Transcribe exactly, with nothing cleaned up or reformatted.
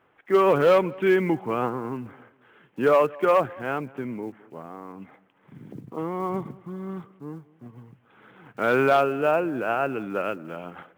Ska hem till morsan. Jag ska hem till morsan. Ah, ah, ah, ah. La la la la la la.